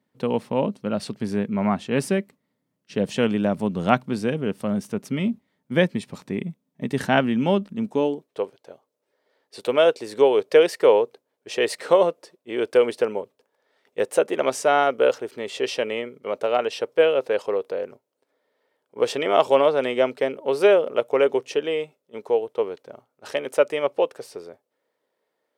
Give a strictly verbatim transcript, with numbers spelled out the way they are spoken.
יותר הופעות, ולעשות מזה ממש עסק, שאפשר לי לעבוד רק בזה, ולפרנס את עצמי, ואת משפחתי, הייתי חייב ללמוד למכור טוב יותר. זאת אומרת, לסגור יותר עסקאות, ושהעסקאות יהיו יותר משתלמות. יצאתי למסע בערך לפני שש שנים, במטרה לשפר את היכולות האלו. ובשנים האחרונות אני גם כן עוזר לקולגות שלי למכור טוב יותר. לכן יצאתי עם הפודקאסט הזה.